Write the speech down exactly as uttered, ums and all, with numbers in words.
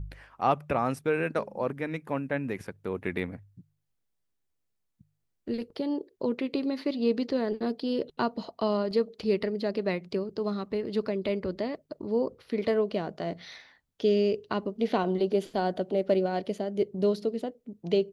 आप transparent organic content देख सकते हो ओटीटी में। लेकिन ओटीटी में फिर ये भी तो है ना कि आप अ, जब थिएटर में जाके बैठते हो तो वहाँ पे जो कंटेंट होता है वो फिल्टर होके आता है कि आप अपनी फैमिली के साथ, अपने परिवार के साथ, दे- दोस्तों के साथ देख